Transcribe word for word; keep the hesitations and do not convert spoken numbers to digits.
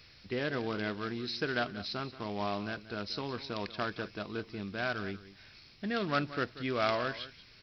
dead or whatever, you sit it out in the sun for a while, and that uh, solar cell will charge up that lithium battery, and it'll run for a few hours.